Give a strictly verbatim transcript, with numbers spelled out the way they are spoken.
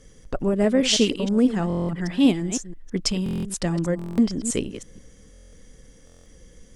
but whatever she only held in her hands retained its downward tendency.